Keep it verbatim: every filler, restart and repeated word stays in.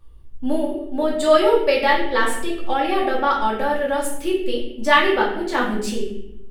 ମୁଁ ମୋ Joyo pedal plastic ଅଳିଆ ଡବା ଅର୍ଡ଼ର୍‌ର ସ୍ଥିତି ଜାଣିବାକୁ ଚାହୁଁଛି ।